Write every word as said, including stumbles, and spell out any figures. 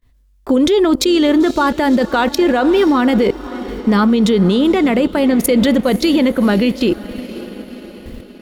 குன்றின் உச்சியிலிருந்து பார்த்த அந்த காட்சி ரம்மியமானது. நாம் இன்று நீண்ட நடைப்பயணம் சென்றது பற்றி எனக்கு மகிழ்ச்சி.